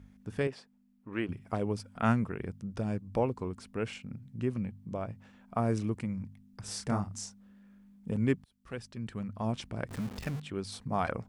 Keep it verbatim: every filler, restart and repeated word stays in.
The face, really, I was angry at the diabolical expression given it by eyes looking askance, their lips pressed into an arch by a contemptuous smile.